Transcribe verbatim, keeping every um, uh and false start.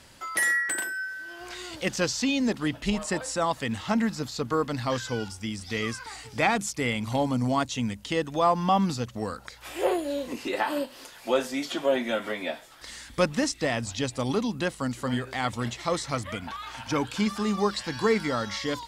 It's a scene that repeats itself in hundreds of suburban households these days. Dad's staying home and watching the kid while Mom's at work. Yeah. What's Easter Bunny gonna bring you? But this dad's just a little different from your average house husband. Joe Keithley works the graveyard shift